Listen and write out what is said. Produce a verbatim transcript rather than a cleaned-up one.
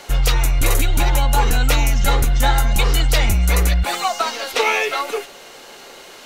You, you, you about to lose your job. Get this thing. You about to lose your